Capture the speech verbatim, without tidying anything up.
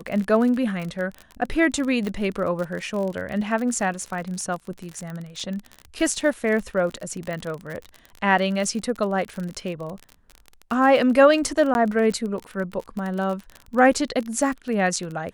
and going behind her, appeared to read the paper over her shoulder, and having satisfied himself with the examination, kissed her fair throat as he bent over it, adding, as he took a light from the table, "I am going to the library to look for a book, my love. Write it exactly as you like.